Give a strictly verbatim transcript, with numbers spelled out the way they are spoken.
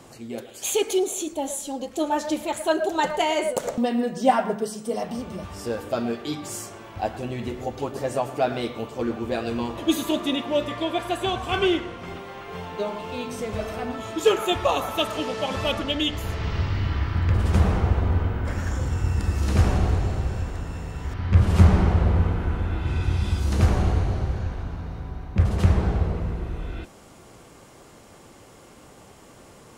patriote. C'est une citation de Thomas Jefferson pour ma thèse. Même le diable peut citer la Bible. Ce fameux X a tenu des propos très enflammés contre le gouvernement. Mais ce sont uniquement des conversations entre amis. Donc X est votre ami? Je ne sais pas, si ça se trouve on parle pas du même X.